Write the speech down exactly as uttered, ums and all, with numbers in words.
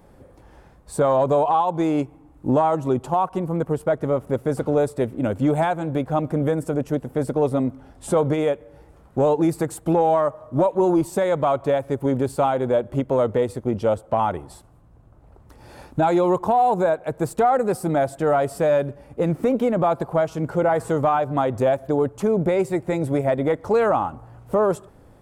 So although I'll be largely talking from the perspective of the physicalist, if you know, if you haven't become convinced of the truth of physicalism, so be it. We'll at least explore what will we say about death if we've decided that people are basically just bodies. Now you'll recall that at the start of the semester I said, in thinking about the question, could I survive my death, there were two basic things we had to get clear on. First,